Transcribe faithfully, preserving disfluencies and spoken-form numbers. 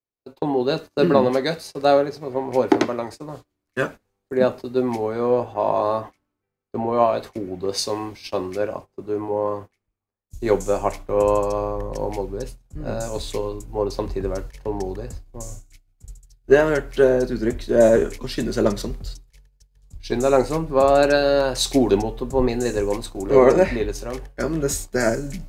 tålmodighet. Det blander med guts. Så det er jo liksom en sånn hårfin balanse da. Ja. Fordi at du må jo ha, du må jo ha et hode som skjønner at du må jobbe hardt og, og målbevisst. Mm. Eh, og så må det samtidig være tålmodig. Så. Det har jeg hørt et uttrykk, det er å skynde seg langsomt. Skynde seg langsomt var eh, skolemotto på min videregående skole. Var det det? Lillestrøm. Ja, men det, det er